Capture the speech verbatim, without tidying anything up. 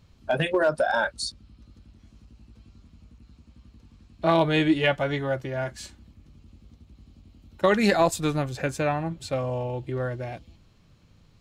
I think we're at the axe. Oh, maybe. Yep, I think we're at the axe. Cody also doesn't have his headset on him, so beware of that.